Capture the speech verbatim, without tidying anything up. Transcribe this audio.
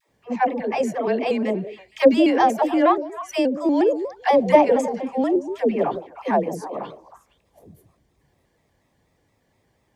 المحرك الأيسر والأيمن كبير صغيرة سيكون الدائرة ستكون كبيرة في هذه الصورة.